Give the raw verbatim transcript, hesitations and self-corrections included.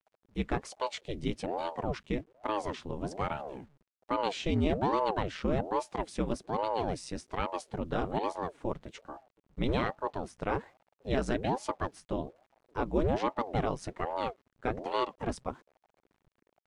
И как спички детям на игрушке, произошло возгорание. Помещение было небольшое, быстро все воспламенилось, сестра без труда вылезла в форточку. Меня окутал страх, я забился под стол. Огонь уже подбирался ко мне, как дверь распах...